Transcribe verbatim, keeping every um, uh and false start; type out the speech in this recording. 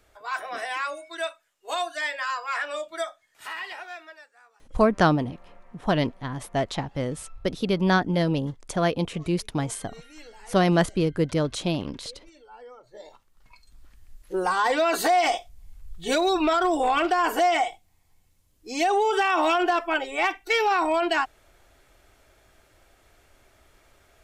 Poor Dominic. What an ass that chap is. But he did not know me till I introduced myself. So I must be a good deal changed.